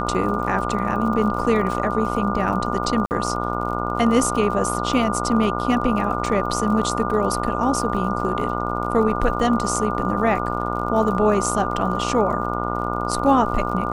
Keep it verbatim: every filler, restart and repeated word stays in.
to after having been cleared of everything down to the timbers, and this gave us the chance to make camping out trips in which the girls could also be included, for we put them to sleep in the wreck while the boys slept on the shore. Squaw picnics